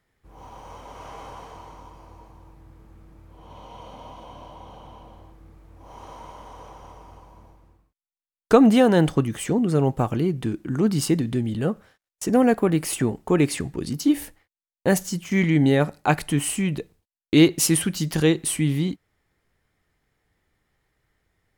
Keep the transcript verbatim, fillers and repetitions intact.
Comme dit en introduction, nous allons parler de l'Odyssée de deux mille un. C'est dans la collection Collection Positif, Institut Lumière, Actes Sud, et c'est sous-titré suivi